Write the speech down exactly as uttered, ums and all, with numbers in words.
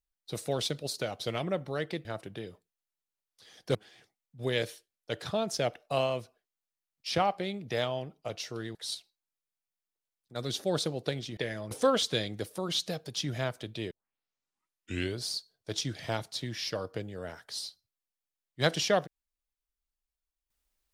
So four simple steps, and I'm going to break it. You have to do the with the concept of chopping down a tree. Now, there's four simple things you down. The first thing, the first step that you have to do is that you have to sharpen your axe. You have to sharpen.